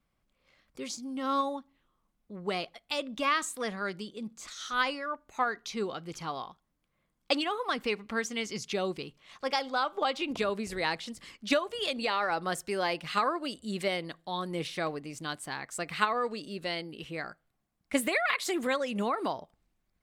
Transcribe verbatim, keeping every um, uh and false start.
There's no way. Ed gaslit her the entire part two of the tell-all. And you know who my favorite person is? Is Jovi. Like, I love watching Jovi's reactions. Jovi and Yara must be like, how are we even on this show with these nutsacks? Like, how are we even here? Because they're actually really normal.